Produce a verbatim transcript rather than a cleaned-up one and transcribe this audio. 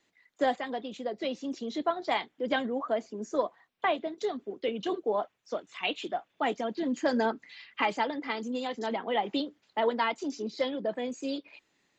这三个地区的最新情势发展又将如何形塑拜登政府对于中国所采取的外交政策呢？海峡论坛今天邀请到两位来宾来为大家进行深入的分析。